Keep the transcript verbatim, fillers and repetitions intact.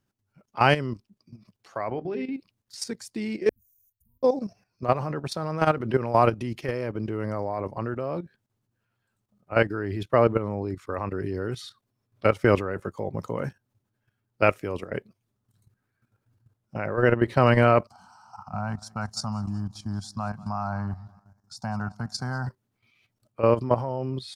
I'm probably sixty, not one hundred percent on that. I've been doing a lot of D K. I've been doing a lot of underdog. I agree. He's probably been in the league for one hundred years. That feels right for Colt McCoy. That feels right. All right, we're going to be coming up. I expect some of you to snipe my standard fix here of Mahomes